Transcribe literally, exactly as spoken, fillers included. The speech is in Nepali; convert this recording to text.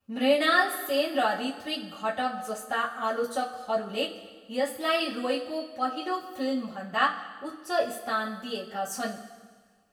मृणाल सेन र ऋत्विक घटक जस्ता आलोचकहरूले यसलाई रोयको पहिलो फिल्मभन्दा उच्च स्थान दिएका छन्।